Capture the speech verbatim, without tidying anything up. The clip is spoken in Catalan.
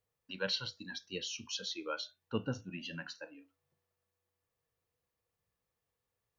Diverses dinasties successives, totes d'origen exterior.